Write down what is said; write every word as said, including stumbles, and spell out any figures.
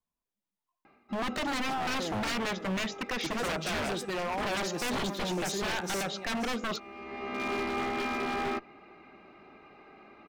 No tornarem més mai les domèstiques sobrepassades, les coses traspassar a les cambres dels